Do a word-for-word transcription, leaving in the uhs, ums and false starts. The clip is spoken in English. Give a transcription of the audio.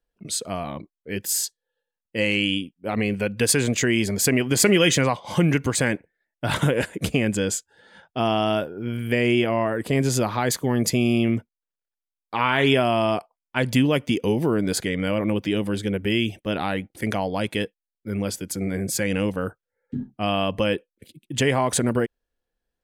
Um, it's a, I mean, the decision trees and the simu- the simulation is a hundred percent Kansas. Uh, they are Kansas is a high scoring team. I uh I do like the over in this game though. I don't know what the over is going to be, but I think I'll like it unless it's an insane over. Uh, but Jayhawks are number eight.